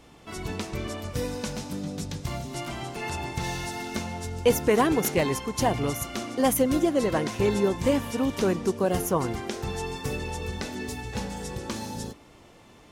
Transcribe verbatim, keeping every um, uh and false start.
Esperamos que al escucharlos, la semilla del Evangelio dé fruto en tu corazón.